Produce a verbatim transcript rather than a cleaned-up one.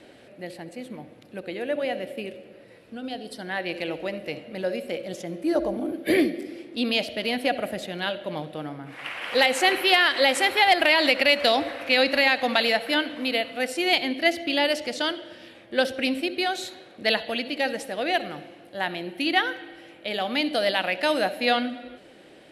del sanchismo. Lo que yo le voy a decir no me ha dicho nadie que lo cuente, me lo dice el sentido común y mi experiencia profesional como autónoma. La esencia, la esencia del Real Decreto que hoy trae a convalidación, mire, reside en tres pilares que son los principios de las políticas de este Gobierno: la mentira, el aumento de la recaudación